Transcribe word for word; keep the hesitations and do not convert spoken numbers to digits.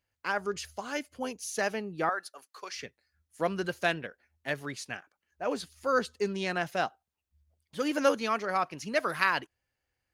averaged five point seven yards of cushion from the defender every snap. That was first in the N F L. So even though DeAndre Hopkins, he never had